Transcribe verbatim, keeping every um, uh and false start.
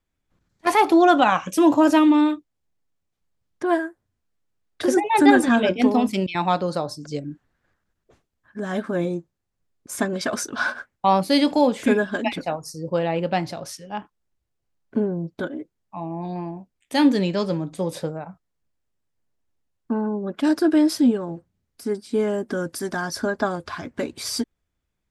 差太多了吧？这么夸张吗？对啊，就可是是真的那这样子，你每天通差很多，勤你要花多少时间？来回三个小时吧，哦，所以就过真去一个半的很久。小时，回来一个半小时啦。嗯，对，哦，这样子你都怎么坐车啊？嗯，我家这边是有直接的直达车到台北市。